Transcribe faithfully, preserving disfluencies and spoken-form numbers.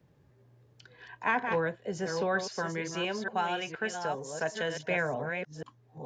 Ackworth is a source for museum-quality crystals such as beryl.